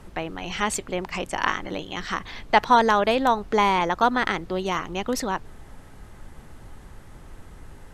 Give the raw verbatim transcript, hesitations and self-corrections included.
ไปไหมห้าสิบเล่มใครจะอ่านอะไรอย่างเงี้ยค่ะแต่พอเราได้ลองแปลแล้วก็มาอ่านตัวอย่างเนี่ยรู้สึกว่า